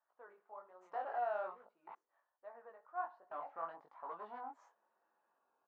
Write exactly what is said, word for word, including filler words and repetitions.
thirty-four million instead of there had been a crush at the thrown into televisions.